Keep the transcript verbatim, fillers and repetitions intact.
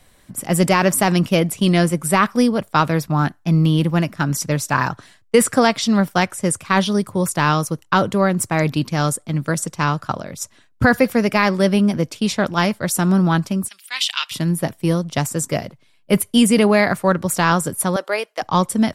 As a dad of seven kids, he knows exactly what fathers want and need when it comes to their style. This collection reflects his casually cool styles with outdoor-inspired details and versatile colors. Perfect for the guy living the t-shirt life or someone wanting some fresh options that feel just as good. It's easy to wear affordable styles that celebrate the ultimate